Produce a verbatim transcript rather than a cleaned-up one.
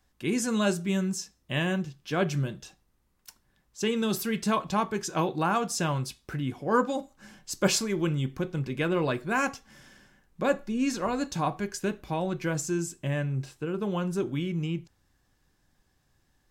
gays and lesbians, and judgment. Saying those three to- topics out loud sounds pretty horrible, especially when you put them together like that. But these are the topics that Paul addresses, and they're the ones that we need.